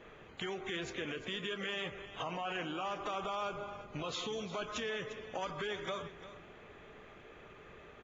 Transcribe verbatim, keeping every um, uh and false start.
क्योंकि इसके नतीजे में हमारे लातादाद मासूम बच्चे और बेघर